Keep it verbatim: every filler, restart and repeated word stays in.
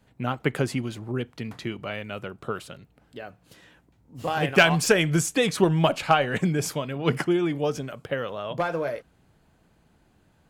not because he was ripped in two by another person. Yeah. By like, I'm off- saying the stakes were much higher in this one. It clearly wasn't a parallel. By the way,